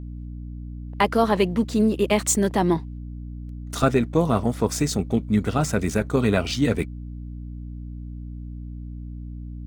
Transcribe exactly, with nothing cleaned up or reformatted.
Accords avec Booking et Hertz notamment. Travelport a renforcé son contenu grâce à des accords élargis avec